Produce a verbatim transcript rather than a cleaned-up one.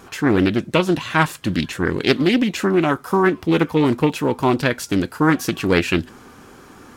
true, and it doesn't have to be true. It may be true in our current political and cultural context, in the current situation,